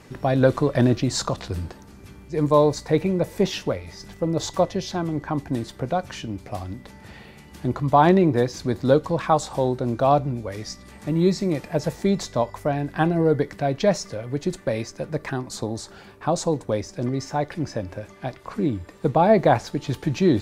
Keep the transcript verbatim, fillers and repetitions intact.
by Local Energy Scotland. It involves taking the fish waste from the Scottish Salmon Company's production plant and combining this with local household and garden waste and using it as a feedstock for an anaerobic digester, which is based at the Council's Household Waste and Recycling Centre at Creed. The biogas which is produced